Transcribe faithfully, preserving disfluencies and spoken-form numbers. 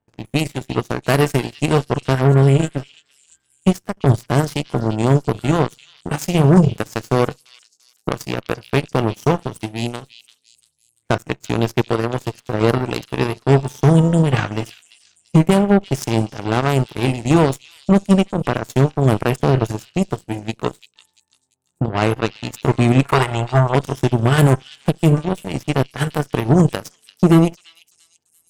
sacrificios y los altares erigidos por cada uno de ellos. Esta constancia y comunión con Dios lo hacía un intercesor, lo hacía perfecto a los ojos divinos. Las lecciones que podemos extraer de la historia de Job son innumerables. El diálogo que se entablaba entre él y Dios no tiene comparación con el resto de los escritos bíblicos. No hay registro bíblico de ningún otro ser humano a quien Dios le hiciera tantas preguntas y dedicara